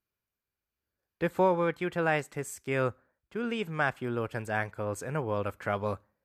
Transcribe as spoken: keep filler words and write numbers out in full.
The forward utilised his skill to leave Matthew Lowton's ankles in a world of trouble,